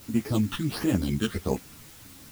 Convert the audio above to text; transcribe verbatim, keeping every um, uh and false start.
become too thin and difficult.